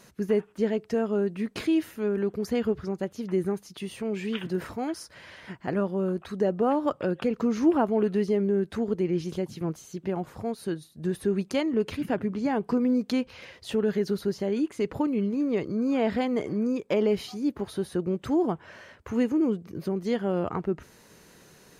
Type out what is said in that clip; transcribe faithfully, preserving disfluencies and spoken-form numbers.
Vous êtes directeur euh, du C R I F, euh, le Conseil représentatif des institutions juives de France. Alors euh, tout d'abord, euh, quelques jours avant le deuxième tour des législatives anticipées en France de ce week-end, le C R I F a publié un communiqué sur le réseau social X et prône une ligne ni R N ni L F I pour ce second tour. Pouvez-vous nous en dire euh, un peu plus ?